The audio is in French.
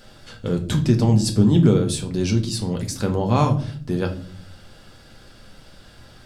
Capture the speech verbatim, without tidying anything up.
Euh, tout étant disponible sur des jeux qui sont extrêmement rares, des ver-